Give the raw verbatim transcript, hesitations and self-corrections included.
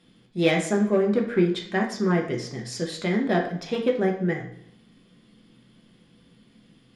Yes, I'm going to preach. That's my business. So stand up and take it like men.